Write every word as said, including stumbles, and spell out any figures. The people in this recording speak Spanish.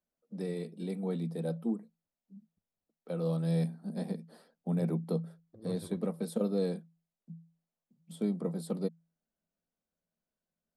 de lengua y literatura. Perdón, eh, eh, un erupto. No Eh, se soy escucha. profesor de, soy un profesor de